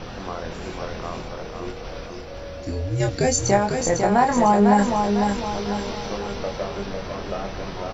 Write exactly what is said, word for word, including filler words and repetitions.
Ты у меня в гостях, это нормально.